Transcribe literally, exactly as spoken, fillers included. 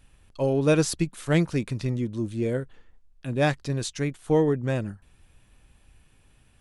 Oh, let us speak frankly, continued Louvière, and act in a straightforward manner.